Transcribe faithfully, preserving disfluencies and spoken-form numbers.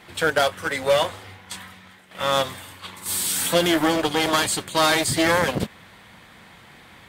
It turned out pretty well. Um, plenty of room to lay my supplies here, and